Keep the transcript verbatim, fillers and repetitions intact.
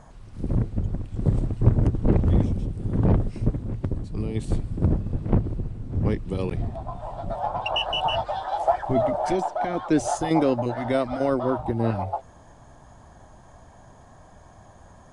It's a nice white belly. We just got this single, but we got more working in.